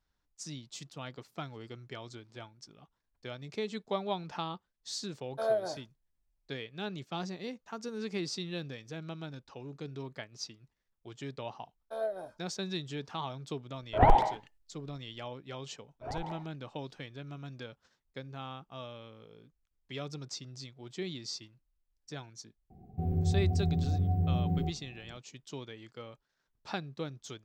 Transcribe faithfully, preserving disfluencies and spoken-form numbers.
自己去抓一个范围跟标准这样子啦，对啊，你可以去观望它是否可信，嗯、对，那你发现哎，它真的是可以信任的，你再慢慢的投入更多感情，我觉得都好。嗯、那甚至你觉得它好像做不到你的标准，做不到你的 要, 要求，你再慢慢的后退，你再慢慢的跟它呃不要这么亲近，我觉得也行，这样子。所以这个就是呃回避型人要去做的一个判断准